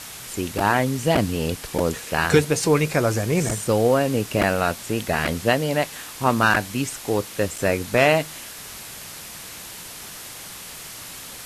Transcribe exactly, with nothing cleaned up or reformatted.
cigány zenét hozzá. Közben szólni kell a zenének? Szólni kell a cigány zenének. Ha már diszkót teszek be,